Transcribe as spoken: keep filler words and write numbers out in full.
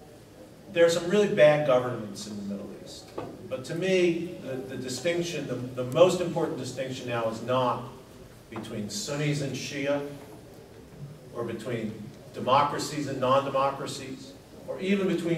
There's some really bad governments in the Middle East. But to me, the, the distinction, the, the most important distinction now is not between Sunnis and Shia, or between democracies and non-democracies, or even between